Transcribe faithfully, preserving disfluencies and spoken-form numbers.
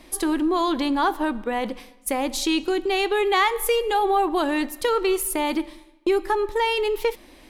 stood molding of her bread. Said she, good neighbor Nancy, no more words to be said. You complain in fifty